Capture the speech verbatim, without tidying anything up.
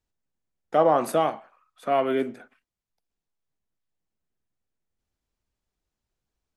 طبعا صعب، صعب جدا.